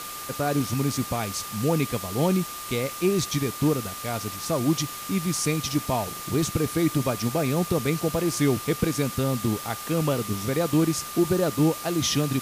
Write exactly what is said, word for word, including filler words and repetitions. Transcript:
Secretários municipais Mônica Valoni, que é ex-diretora da Casa de Saúde, e Vicente de Paulo. O ex-prefeito Vadinho Baião também compareceu, representando a Câmara dos Vereadores, o vereador Alexandre